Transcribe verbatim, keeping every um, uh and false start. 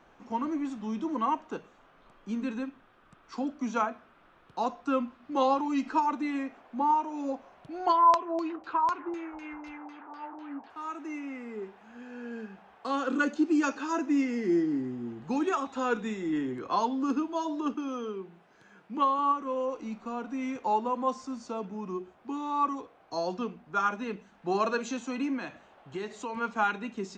Konami bizi duydu mu? Ne yaptı? İndirdim. Çok güzel. Attım. Mauro Icardi. Mauro. Mauro Icardi. Mauro Icardi. Aa, rakibi yakardı. Golü atardı. Allah'ım Allah'ım. Mauro Icardi, alamazsın sen bunu. Mauro. Aldım, verdim. Bu arada bir şey söyleyeyim mi? Getson ve Ferdi kesin.